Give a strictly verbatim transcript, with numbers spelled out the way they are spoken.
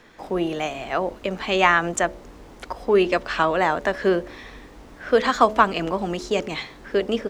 คุยแล้วเอ็มพยายามจะคุยกับเขาแล้วแต่คือคือถ้าเขาฟังเอ็มก็คงไม่เครียดไงคือนี่คือ